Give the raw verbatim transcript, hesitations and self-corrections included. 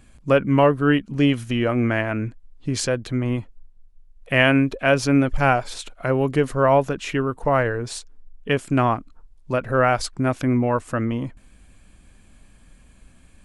"Let Marguerite leave the young man," he said to me, "and, as in the past, I will give her all that she requires. If not, let her ask nothing more from me."